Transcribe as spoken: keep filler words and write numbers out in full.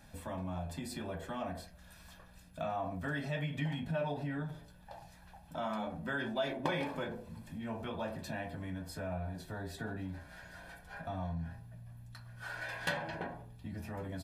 from uh, T C Electronics. Um, very heavy duty pedal here. Uh, very lightweight, but you know, built like a tank. I mean, it's uh, it's very sturdy. Um, you can throw it against